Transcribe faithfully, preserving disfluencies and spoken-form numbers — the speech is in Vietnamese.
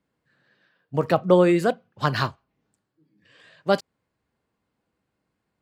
Một cặp đôi rất hoàn hảo. Và